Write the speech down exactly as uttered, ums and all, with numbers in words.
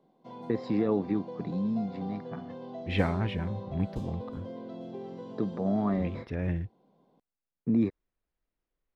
Você já ouviu Creed, né, cara? Já, já. Muito bom, cara. Muito bom, é. É.